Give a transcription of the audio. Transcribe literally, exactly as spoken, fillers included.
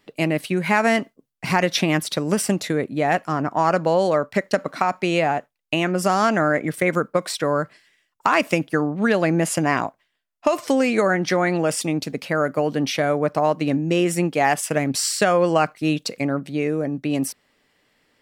And if you haven't had a chance to listen to it yet on Audible or picked up a copy at Amazon or at your favorite bookstore, I think you're really missing out. Hopefully you're enjoying listening to The Kara Goldin Show with all the amazing guests that I'm so lucky to interview and be inspired.